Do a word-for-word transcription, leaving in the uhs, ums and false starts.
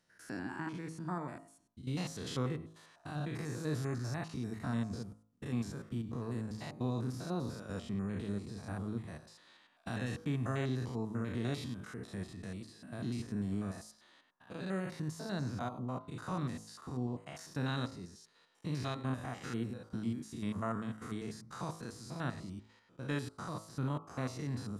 Uh, Anderson Horowitz. Yes, it should. Uh, because those are exactly the kinds of things that people in the tech world themselves are urging regulators to have a look at. Uh, there's been very little regulation of crypto to date, at least in the U S. But there are concerns about what economists call externalities. Things like manufacturing that pollutes the environment, creates costs to society, but those costs are not priced into the